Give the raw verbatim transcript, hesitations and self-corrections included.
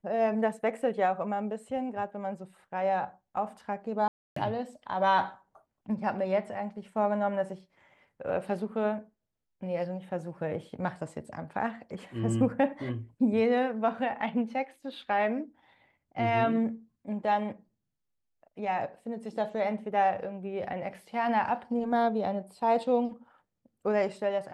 Ähm, das wechselt ja auch immer ein bisschen, gerade wenn man so freier Auftraggeber hat, alles. Aber ich habe mir jetzt eigentlich vorgenommen, dass ich äh, versuche, nee, also nicht versuche, ich mache das jetzt einfach. Ich mhm. versuche mhm. jede Woche einen Text zu schreiben. Ähm, mhm. Und dann ja, findet sich dafür entweder irgendwie ein externer Abnehmer wie eine Zeitung oder ich stelle das